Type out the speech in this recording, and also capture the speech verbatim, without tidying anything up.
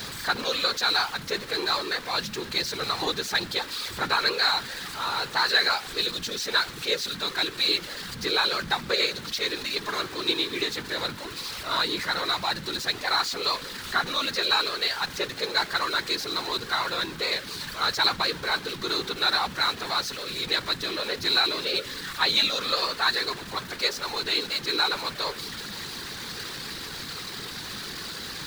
కర్నూలులో చాలా అత్యధికంగా ఉన్నాయి పాజిటివ్ కేసుల నమోదు సంఖ్య. ప్రధానంగా తాజాగా వెలుగు చూసిన కేసులతో కలిపి జిల్లాలో డెబ్బై ఐదుకు చేరింది. ఇప్పటి వరకు నేను ఈ వీడియో చెప్పే వరకు ఈ కరోనా బాధితుల సంఖ్య రాష్ట్రంలో కర్నూలు జిల్లాలోనే అత్యధికంగా కరోనా కేసులు నమోదు కావడం అంటే చాలా భయభ్రాంతులకు గురవుతున్నారు ఆ ప్రాంత వాసులు. ఈ నేపథ్యంలోనే జిల్లాలోని అయ్యలూరులో తాజాగా ఒక కొత్త కేసు నమోదైంది. జిల్లాలో మొత్తం